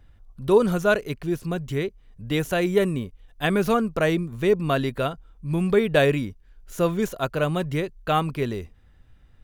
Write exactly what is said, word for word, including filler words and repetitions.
दोन हजार एकवीस मध्ये देसाई यांनी ॲमेझॉन प्राइम वेब मालिका मुंबई डायरी सव्हीस अकरा मध्ये काम केले.